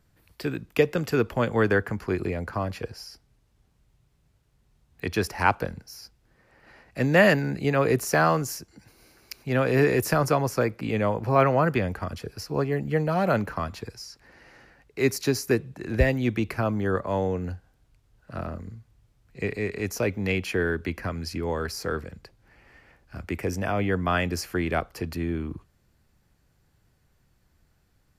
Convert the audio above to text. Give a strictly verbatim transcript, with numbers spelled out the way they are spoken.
to the, get them to the point where they're completely unconscious. It just happens. And then, you know, it sounds, you know, it, it sounds almost like, you know, well, I don't want to be unconscious. Well, you're you're not unconscious. It's just that then you become your own, um, it, it's like nature becomes your servant. Uh, because now your mind is freed up to do